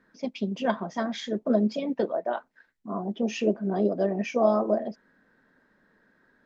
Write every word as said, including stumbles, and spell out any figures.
一些品质好像是不能兼得的，嗯、呃，就是可能有的人说我